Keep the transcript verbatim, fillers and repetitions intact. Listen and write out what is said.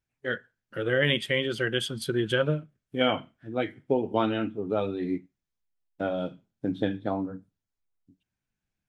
Here, are there any changes or additions to the agenda? Yeah, I'd like to pull the financials out of the uh consent calendar.